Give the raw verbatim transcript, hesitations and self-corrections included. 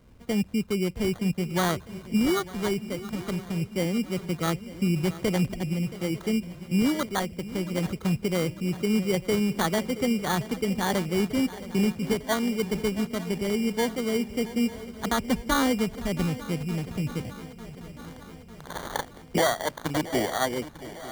Thank you for your patience as well. You have raised some concerns with regards to the current administration. You would like the President to consider a few things. You're saying South Africans are sick and tired of waiting. You need to get on with the business of the day. You've also raised questions about the size of cabinet that you must consider. Yeah, absolutely. I